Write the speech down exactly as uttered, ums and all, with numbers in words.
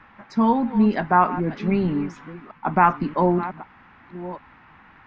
told me about your dreams, about the old